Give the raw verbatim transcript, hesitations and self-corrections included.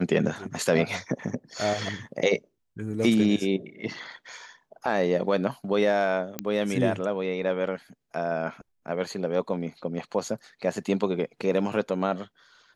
entiendo, Sí. está bien. Ajá, ajá. Eh, Esa es la premisa. y, ah, ya, bueno, voy a, voy a Sí, mirarla, voy a ir a ver, a, a ver si la veo con mi, con mi esposa, que hace tiempo que que queremos retomar